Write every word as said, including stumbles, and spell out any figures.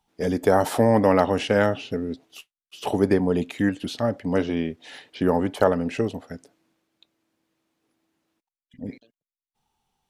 Et elle était à fond dans la recherche, euh, trouver des molécules, tout ça. Et puis moi, j'ai j'ai eu envie de faire la même chose, en fait.